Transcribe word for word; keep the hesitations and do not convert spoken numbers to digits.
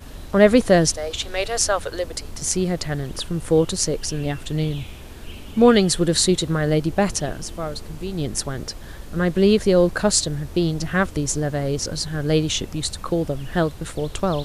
On every Thursday she made herself at liberty to see her tenants from four to six in the afternoon. Mornings would have suited my lady better as far as convenience went, and I believe the old custom had been to have these levees, as her ladyship used to call them, held before twelve.